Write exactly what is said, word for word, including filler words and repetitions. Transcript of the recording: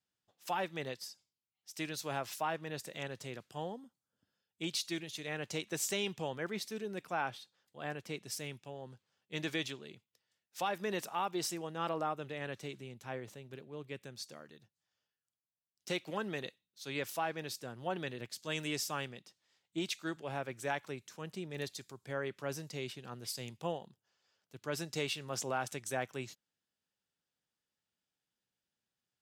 five minutes. Students will have five minutes to annotate a poem. Each student should annotate the same poem. Every student in the class will annotate the same poem individually. Five minutes obviously will not allow them to annotate the entire thing, but it will get them started. Take one minute. So you have five minutes done. One minute, explain the assignment. Each group will have exactly twenty minutes to prepare a presentation on the same poem. The presentation must last exactly